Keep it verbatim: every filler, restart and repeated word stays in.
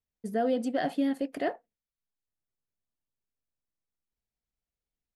الزاوية دي بقى فيها فكرة.